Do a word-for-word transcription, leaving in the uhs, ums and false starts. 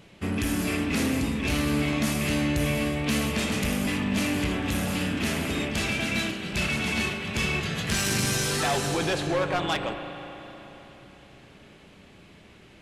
Now, would this work on like a